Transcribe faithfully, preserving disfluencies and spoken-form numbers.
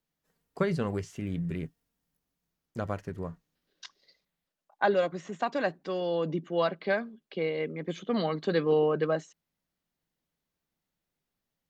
Quali sono questi libri da parte tua? Allora, quest'estate ho letto Deep Work, che mi è piaciuto molto, devo devo ess